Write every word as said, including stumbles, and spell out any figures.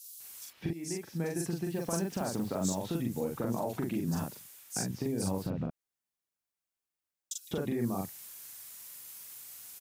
Felix meldete sich auf eine Zeitungsannonce, die Wolfgang aufgegeben hat. Ein Single-Haushalt war unter dem Markt.